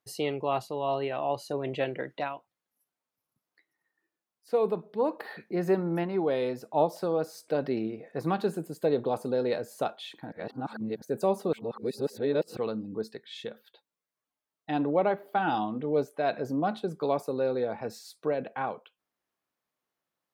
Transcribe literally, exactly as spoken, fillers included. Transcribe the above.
and glossolalia also engender doubt? So the book is in many ways also a study, as much as it's a study of glossolalia as such, it's also a linguistic shift. And what I found was that as much as glossolalia has spread out